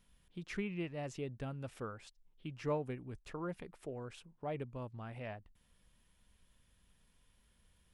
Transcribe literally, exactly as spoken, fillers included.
He treated it as he had done the first. He drove it with terrific force right above my head.